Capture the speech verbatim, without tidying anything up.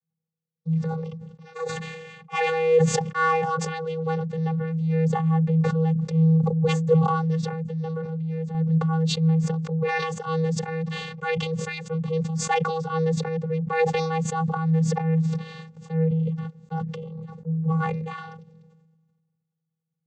I ultimately went up the number of years I had been collecting wisdom on this earth, the number of years I've been polishing my self-awareness on this earth, breaking free from painful cycles on this earth, rebirthing myself on this earth. thirty fucking one.